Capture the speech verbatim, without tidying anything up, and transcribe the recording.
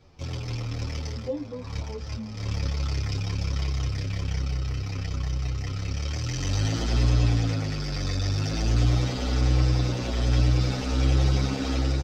День был вкусный.